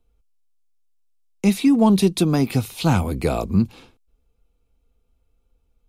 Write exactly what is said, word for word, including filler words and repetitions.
If you wanted to make a flower garden,